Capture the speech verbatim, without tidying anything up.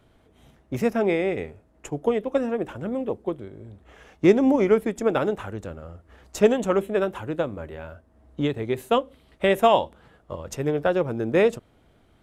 이 세상에 조건이 똑같은 사람이 단 한 명도 없거든. 얘는 뭐 이럴 수 있지만 나는 다르잖아. 쟤는 저럴 수 있는데 난 다르단 말이야. 이해되겠어? 해서 어, 재능을 따져봤는데